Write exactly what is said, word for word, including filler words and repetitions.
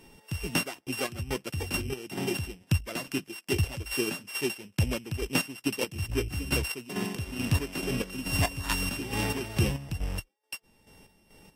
And the rappers on the motherfucking head listen. While I get the stick, how the feels I'm taking. And when the witnesses give that description, they'll say you in the police, put you in the police.